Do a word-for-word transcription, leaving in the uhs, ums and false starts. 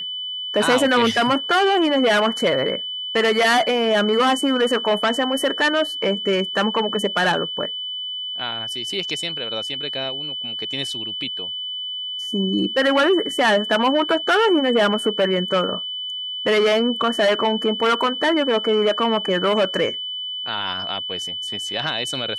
Entonces Ah, se ok. nos juntamos todos y nos llevamos chévere. Pero ya eh, amigos así de su confianza muy cercanos, este, estamos como que separados, pues. Ah, sí, sí, es que siempre, ¿verdad? Siempre cada uno como que tiene su grupito. Sí, pero igual, o sea, estamos juntos todos y nos llevamos súper bien todos. Pero ya en cosa de con quién puedo contar, yo creo que diría como que dos o tres. Ah, ah, pues sí, sí, sí. Ajá, a eso me refiero.